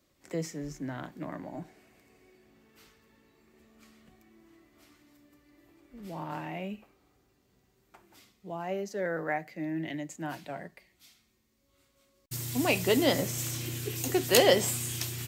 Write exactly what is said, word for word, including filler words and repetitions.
This is not normal. Why? Why is there a raccoon and it's not dark? Oh my goodness. Look at this.